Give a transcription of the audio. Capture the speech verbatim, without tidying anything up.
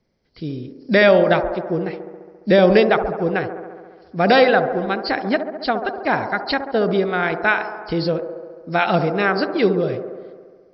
thì đều đọc cái cuốn này, đều nên đọc cái cuốn này. Và đây là một cuốn bán chạy nhất trong tất cả các chapter bê em i tại thế giới. Và ở Việt Nam rất nhiều người